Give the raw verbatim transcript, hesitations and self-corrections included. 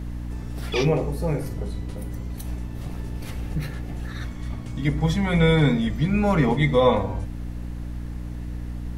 얼마나 불쌍했을까 진짜. 이게 보시면은 이 윗머리 여기가